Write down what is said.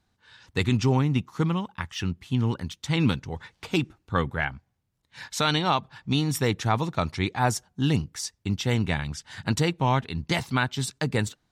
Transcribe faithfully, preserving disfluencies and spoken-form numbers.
They can join the Criminal Action Penal Entertainment, or CAPE program. Signing up means they travel the country as links in chain gangs and take part in death matches against